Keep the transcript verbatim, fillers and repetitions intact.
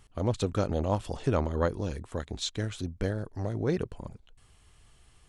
I must have gotten an awful hit on my right leg, for I can scarcely bear my weight upon it.